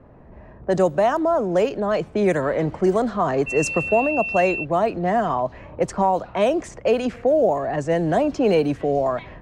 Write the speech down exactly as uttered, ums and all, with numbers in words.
The Dobama Late Night Theater in Cleveland Heights is performing a play right now. It's called Angst eighty-four, as in nineteen eighty-four.